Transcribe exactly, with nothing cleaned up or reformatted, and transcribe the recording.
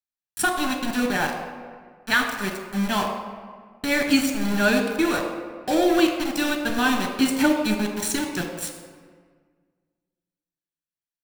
Something we can do about it? The answer is no. There is no cure. All we can do at the moment is help you with the symptoms.